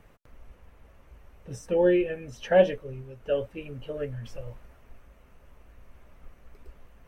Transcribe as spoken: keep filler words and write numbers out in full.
The story ends tragically with Delphine killing herself.